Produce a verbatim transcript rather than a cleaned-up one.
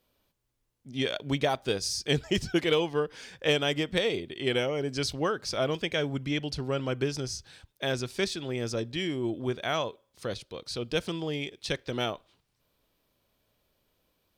yeah, we got this, and they took it over, and I get paid, you know, and it just works. I don't think I would be able to run my business as efficiently as I do without FreshBooks. So definitely check them out.